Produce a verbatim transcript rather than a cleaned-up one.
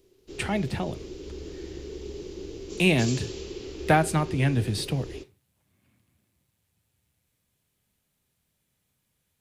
trying to tell him. And that's not the end of his story.